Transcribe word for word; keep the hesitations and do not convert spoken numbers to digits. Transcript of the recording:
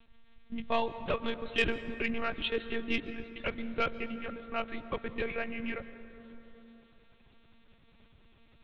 Непал давно и последовательно принимает участие в деятельности Организации Объединенных Наций по поддержанию мира.